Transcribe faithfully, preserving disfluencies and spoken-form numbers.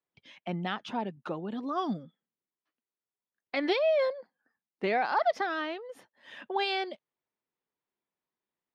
and not try to go it alone. And then there are other times when